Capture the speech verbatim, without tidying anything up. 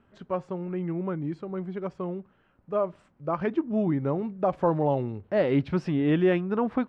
participação nenhuma nisso, é uma investigação da, da Red Bull e não da Fórmula um. É, e tipo assim, ele ainda não foi